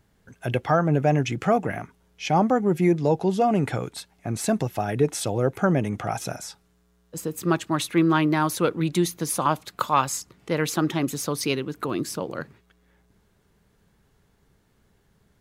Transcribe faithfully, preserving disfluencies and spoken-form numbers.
a Department of Energy program, Schaumburg reviewed local zoning codes and simplified its solar permitting process. It's much more streamlined now, so it reduced the soft costs that are sometimes associated with going solar.